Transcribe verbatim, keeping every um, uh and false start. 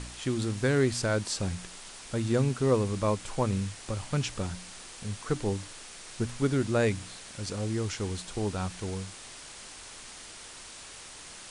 She was a very sad sight, a young girl of about twenty, but hunchbacked and crippled, with withered legs, as Alyosha was told afterward.